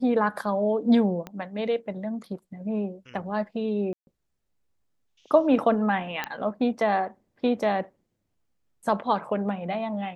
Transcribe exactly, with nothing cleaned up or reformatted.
พี่รักเขาอยู่อะมันไม่ได้เป็นเรื่องผิดนะพี่อืมแต่ว่าพี่ก็มีคนใหม่อ่ะแล้วพี่จะพี่จะซัพพอร์ตคนใหม่ได้ยังไง